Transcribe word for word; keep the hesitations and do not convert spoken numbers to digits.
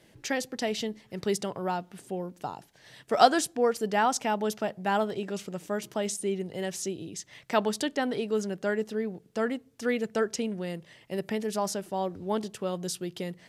transportation, and please don't arrive before five. For other sports, the Dallas Cowboys battled the Eagles for the first place seed in the N F C East. Cowboys took down the Eagles in a thirty-three to thirteen win, and the Panthers also followed one to twelve this weekend